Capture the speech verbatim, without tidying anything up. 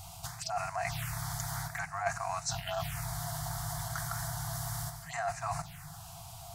started making good records, and um, yeah, I felt